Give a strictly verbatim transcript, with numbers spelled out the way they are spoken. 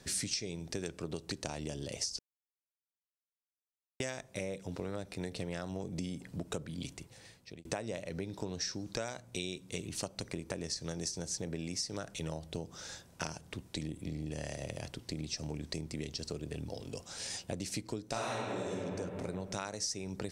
efficiente del prodotto Italia all'estero. È un problema che noi chiamiamo di bookability, cioè l'Italia è ben conosciuta e, e il fatto che l'Italia sia una destinazione bellissima è noto a tutti, il, a tutti diciamo, gli utenti viaggiatori del mondo. La difficoltà è quella di poter prenotare sempre